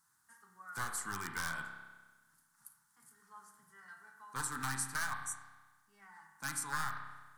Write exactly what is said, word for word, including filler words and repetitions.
That's the worst. That's really bad. That's what he loves to do. Rip off. Those are nice towels. Yeah. Thanks a lot.